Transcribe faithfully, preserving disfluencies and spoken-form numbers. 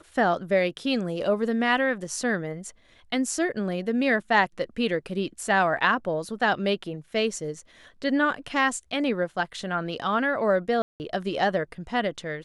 felt very keenly over the matter of the sermons, and certainly the mere fact that Peter could eat sour apples without making faces did not cast any reflection on the honor or ability of the other competitors.